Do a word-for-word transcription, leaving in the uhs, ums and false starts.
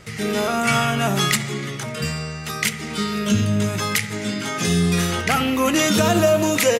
Nana Nanguni gale muge